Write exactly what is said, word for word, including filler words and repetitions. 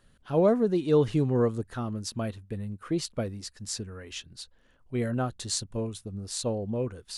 However the ill humor of the Commons might have been increased by these considerations, we are not to suppose them the sole motives.